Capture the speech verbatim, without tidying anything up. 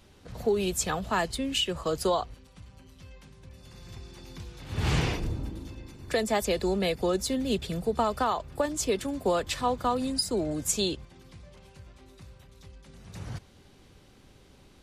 呼吁强化军事合作。专家解读美国军力评估报告，关切中国超高音速武器。